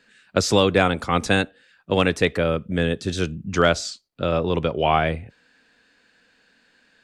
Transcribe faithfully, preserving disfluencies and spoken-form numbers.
a slowdown in content, I want to take a minute to just address uh, a little bit why.